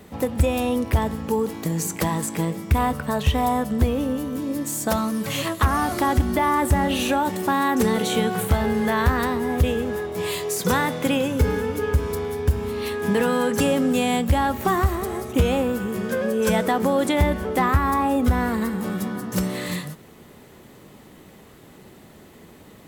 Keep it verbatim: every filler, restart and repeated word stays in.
Этот день как будто сказка, как волшебный сон. А когда зажжет фонарщик фонарик, смотри, другим не говори, это будет тайна.